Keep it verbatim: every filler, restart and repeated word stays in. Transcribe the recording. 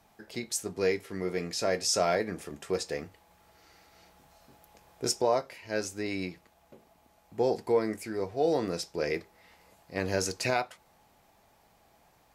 It keeps the blade from moving side to side and from twisting. This block has the bolt going through a hole in this blade and has a tapped